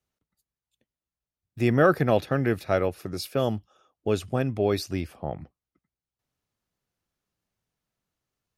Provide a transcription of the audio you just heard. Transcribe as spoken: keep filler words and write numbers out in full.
The American alternative title for this film was When Boys Leave Home.